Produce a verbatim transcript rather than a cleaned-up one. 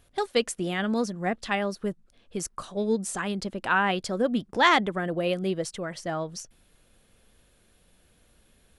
He'll fix the animals and reptiles with his cold scientific eye till they'll be glad to run away and leave us to ourselves.